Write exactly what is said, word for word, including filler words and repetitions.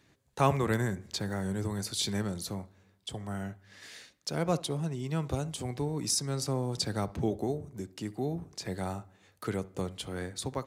다음 노래는 제가 연희동에서 지내면서 정말 짧았죠. 한 이 년 반 정도 있으면서 제가 보고 느끼고 제가 그렸던 저의 소박